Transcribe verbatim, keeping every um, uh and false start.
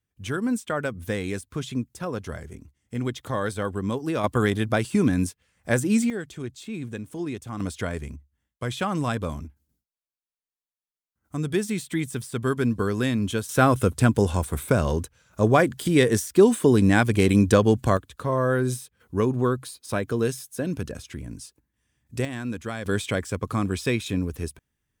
German startup Vay is pushing teledriving, in which cars are remotely operated by humans, as easier to achieve than fully autonomous driving. By Sean Libone. On the busy streets of suburban Berlin just south of Tempelhofer Feld, a white Kia is skillfully navigating double-parked cars, roadworks, cyclists, and pedestrians. Dan, the driver, strikes up a conversation with his